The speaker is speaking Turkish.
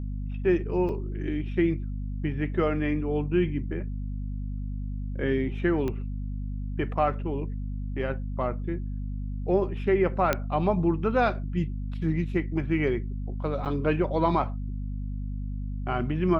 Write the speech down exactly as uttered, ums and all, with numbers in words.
İşte o e, şeyin bizdeki örneğinde olduğu gibi e, şey olur. Bir parti olur. Siyasi parti. O şey yapar. Ama burada da bir çizgi çekmesi gerekir. O kadar angaja olamaz. Yani bizim